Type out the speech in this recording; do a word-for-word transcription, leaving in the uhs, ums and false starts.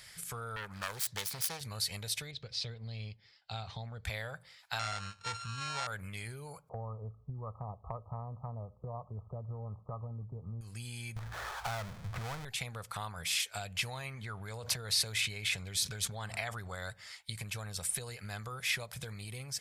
for most businesses, most industries, but certainly uh, home repair. Um, if you are new or if you are kind of part-time trying to fill out your schedule and struggling to get new leads, um, join your Chamber of Commerce. Uh, join your Realtor Association. There's there's one everywhere. You can join as affiliate member, show up to their meetings,